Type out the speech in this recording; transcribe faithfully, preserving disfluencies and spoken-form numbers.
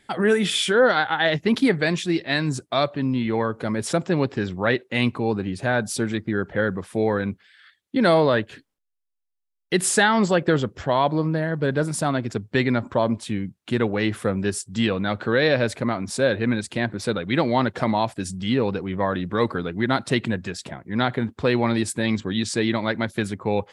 Not really sure. I, I think he eventually ends up in New York. Um, it's something with his right ankle that he's had surgically repaired before. And, you know, like it sounds like there's a problem there, but it doesn't sound like it's a big enough problem to get away from this deal. Now, Correa has come out and said, him and his camp have said, like, we don't want to come off this deal that we've already brokered. Like, we're not taking a discount. You're not going to play one of these things where you say you don't like my physical